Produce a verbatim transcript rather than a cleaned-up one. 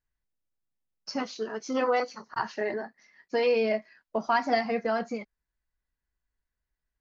确实，其实我也挺怕水的，所以我滑起来还是比较紧